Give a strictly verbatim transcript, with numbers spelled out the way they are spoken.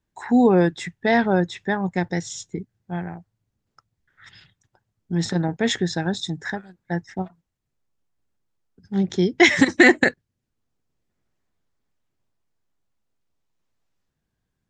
coup, euh, tu perds, euh, tu perds en capacité. Voilà. Mais ça n'empêche que ça reste une très bonne plateforme. Ok.